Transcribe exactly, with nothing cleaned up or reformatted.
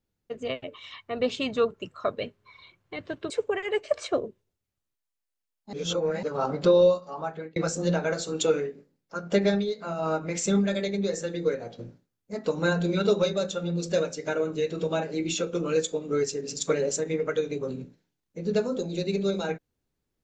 যে বেশি যৌক্তিক হবে। এ তো তুমি কিছু করে রেখেছো? এই সময় দেখো, আমি তো আমার টোয়েন্টি পার্সেন্ট যে টাকাটা সঞ্চয়, তার থেকে আমি ম্যাক্সিমাম টাকাটা কিন্তু এসআইপি করে রাখি। হ্যাঁ, তোমরা তুমিও তো ভয় পাচ্ছ, আমি বুঝতে পারছি, কারণ যেহেতু তোমার এই বিষয়ে একটু নলেজ কম রয়েছে, বিশেষ করে এসআইপি ব্যাপারটা যদি বলি। কিন্তু দেখো, তুমি যদি কিন্তু ওই